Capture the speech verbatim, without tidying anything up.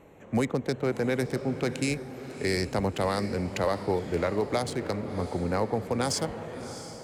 Muy contento de tener este punto aquí. Eh, estamos trabajando en un trabajo de largo plazo y mancomunado con FONASA